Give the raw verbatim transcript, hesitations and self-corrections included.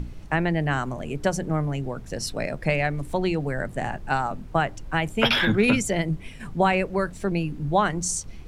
I'm an anomaly. It doesn't normally work this way, okay? I'm fully aware of that. Uh, but I think the reason why it worked for me once